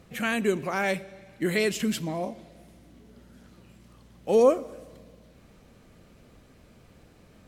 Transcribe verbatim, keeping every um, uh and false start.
Trying to imply your head's too small? Or